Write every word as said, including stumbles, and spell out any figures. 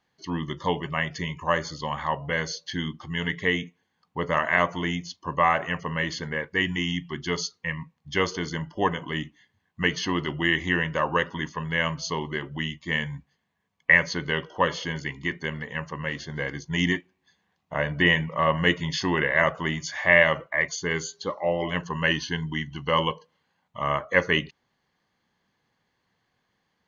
through the COVID nineteen crisis on how best to communicate with our athletes, provide information that they need, but just and just as importantly, make sure that we're hearing directly from them so that we can answer their questions and get them the information that is needed. Uh, and then uh, making sure that athletes have access to all information. We've developed uh, F A Q